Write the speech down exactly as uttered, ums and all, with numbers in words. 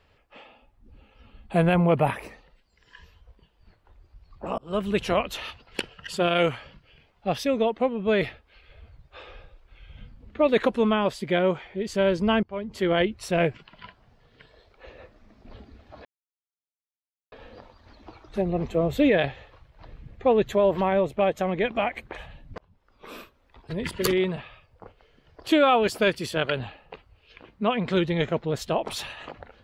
and then we're back. Oh, lovely trot. So I've still got probably probably a couple of miles to go. It says nine point two eight, so ten, eleven, twelve, so yeah, probably twelve miles by the time I get back. And it's been two hours thirty-seven, not including a couple of stops.